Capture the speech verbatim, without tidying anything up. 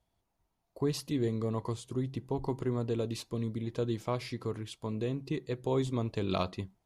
Questi vengono costruiti poco prima della disponibilità dei fasci corrispondenti e poi smantellati.